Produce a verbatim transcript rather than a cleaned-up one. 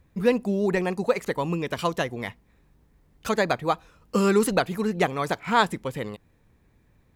เพื่อนกูดังนั้นกูก็ expect ว่ามึงจะเข้าใจกูไงเข้าใจแบบที่ว่าเออรู้สึกแบบที่กูรู้สึกอย่างน้อยสัก ห้าสิบเปอร์เซ็นต์ ไง